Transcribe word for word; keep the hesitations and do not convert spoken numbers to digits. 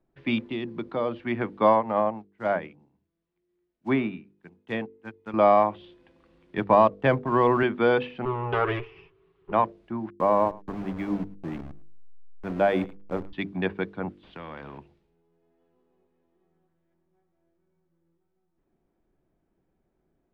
defeated because we have gone on trying. We, content at the last, if our temporal reversion nourish not too far from the unity, the life of significant soil.